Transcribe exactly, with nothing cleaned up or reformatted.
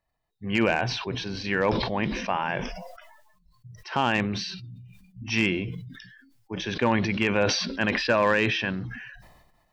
mu s, which is zero point five, times g, which is going to give us an acceleration